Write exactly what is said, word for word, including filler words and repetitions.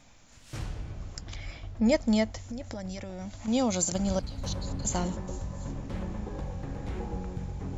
Нет, нет, не планирую. Мне уже звонила девушка, сказала.